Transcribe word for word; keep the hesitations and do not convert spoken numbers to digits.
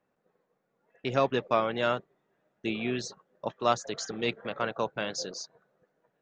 He helped pioneer the use of plastics to make mechanical pencils.